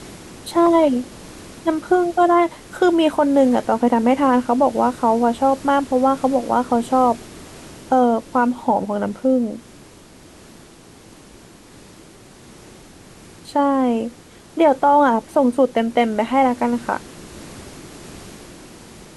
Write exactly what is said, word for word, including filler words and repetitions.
ใช่ น้ำผึ้งก็ได้ คือมีคนหนึ่งอะตองเคยทำให้ทานเขาบอกว่าเขาอะชอบมากเพราะว่าเขาบอกว่าเขาชอบเอ่อความหอมของน้ำผึ้งใช่เดี๋ยวตองอะส่งสูตรเต็มๆไปให้แล้วกันค่ะ